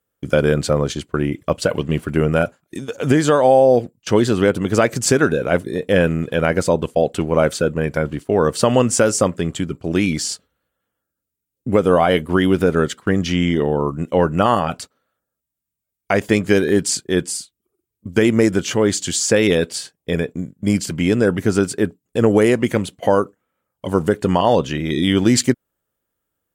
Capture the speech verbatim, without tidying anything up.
that in. Sounds like she's pretty upset with me for doing that. These are all choices we have to make because I considered it. I've and and I guess I'll default to what I've said many times before. If someone says something to the police, whether I agree with it or it's cringy or or not, I think that it's it's they made the choice to say it, and it needs to be in there because it's it in a way it becomes part of her victimology. You at least get